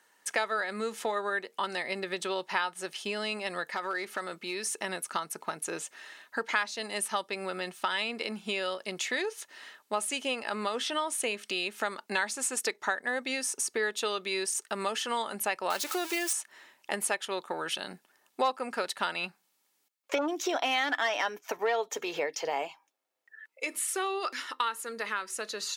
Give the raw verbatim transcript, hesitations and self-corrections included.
discover and move forward on their individual paths of healing and recovery from abuse and its consequences. Her passion is helping women find and heal in truth while seeking emotional safety from narcissistic partner abuse, spiritual abuse, emotional and psychological abuse, and sexual coercion. Welcome, Coach Connie. Thank you, Anne. I am thrilled to be here today. It's so awesome to have such a